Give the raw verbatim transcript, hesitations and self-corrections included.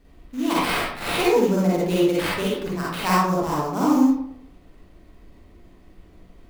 Yes, clearly women of David's state did not travel about alone.